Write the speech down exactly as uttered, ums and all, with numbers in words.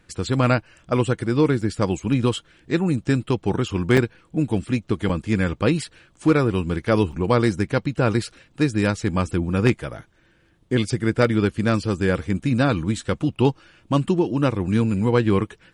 esta semana a los acreedores de Estados Unidos en un intento por resolver un conflicto que mantiene al país fuera de los mercados globales de capitales desde hace más de una década. El secretario de Finanzas de Argentina, Luis Caputo, mantuvo una reunión en Nueva York